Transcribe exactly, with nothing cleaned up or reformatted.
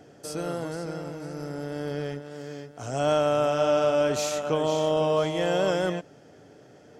اشکایم